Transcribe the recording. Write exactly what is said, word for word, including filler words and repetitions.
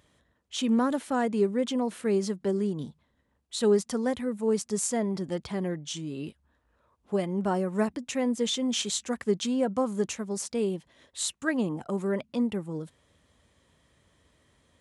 She modified the original phrase of Bellini so as to let her voice descend to the tenor G. When, by a rapid transition, she struck the G above the treble stave, springing over an interval of